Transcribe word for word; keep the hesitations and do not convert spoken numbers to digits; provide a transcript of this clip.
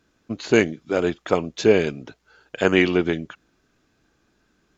I don't think that it contained any living creatures.